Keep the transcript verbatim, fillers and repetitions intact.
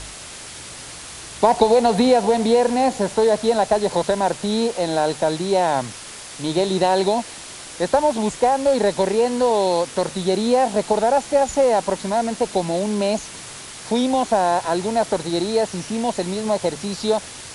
Paco, buenos días, buen viernes. Estoy aquí en la calle José Martí, en la alcaldía Miguel Hidalgo. Estamos buscando y recorriendo tortillerías. Recordarás que hace aproximadamente como un mes fuimos a algunas tortillerías, hicimos el mismo ejercicio